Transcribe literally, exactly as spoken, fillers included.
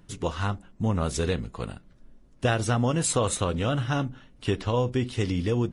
با هم مناظره میکنن. در زمان ساسانیان هم کتاب کلیله و